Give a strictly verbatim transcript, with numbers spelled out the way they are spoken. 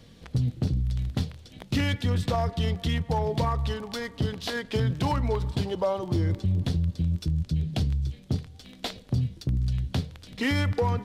Kick your stocking, keep on walking, wicked chicken, doing most thing about a way. Keep on